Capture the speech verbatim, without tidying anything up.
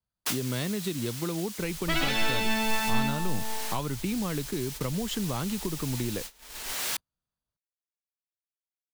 என் manager எவ்வளவோ try பண்ணி பார்த்தாரு, ஆனாலும் அவர் டீம் ஆளுக்கு ப்ரமோஷன் வாங்கி கொடுக்க முடியல.